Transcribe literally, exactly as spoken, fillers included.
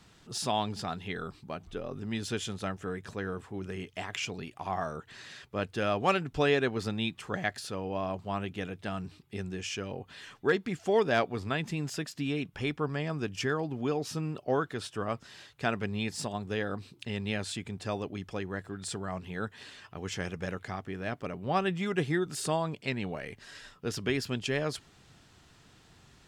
songs on here, but uh, the musicians aren't very clear of who they actually are. But uh, wanted to play it. It was a neat track, so uh, wanted to get it done in this show. Right before that was nineteen sixty-eight, Paperman, the Gerald Wilson Orchestra. Kind of a neat song there. And yes, you can tell that we play records around here. I wish I had a better copy of that, but I wanted you to hear the song anyway. This is Basement Jazz.